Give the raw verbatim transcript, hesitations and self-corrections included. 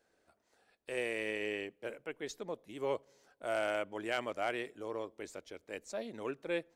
E per, per questo motivo eh, vogliamo dare loro questa certezza. Inoltre